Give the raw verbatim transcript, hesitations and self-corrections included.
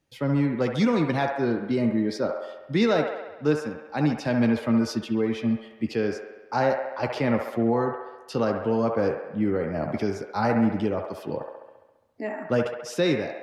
from you. Like, you don't even have to be angry yourself. Be like, listen, I need ten minutes from this situation because I, I can't afford to like blow up at you right now because I need to get off the floor. Yeah. Like, say that.